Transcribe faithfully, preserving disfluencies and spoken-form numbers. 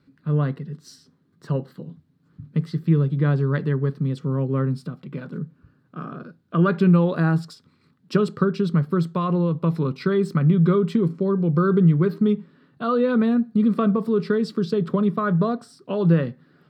I like it. It's it's helpful. Makes you feel like you guys are right there with me as we're all learning stuff together. Uh, Electra Knoll asks, just purchased my first bottle of Buffalo Trace, my new go-to affordable bourbon. You with me? Hell yeah, man. You can find Buffalo Trace for, say, twenty-five bucks all day.